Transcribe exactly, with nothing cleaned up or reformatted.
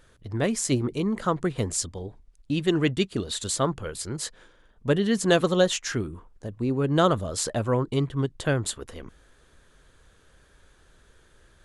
It may seem incomprehensible, even ridiculous to some persons, but it is nevertheless true that we were none of us ever on intimate terms with him.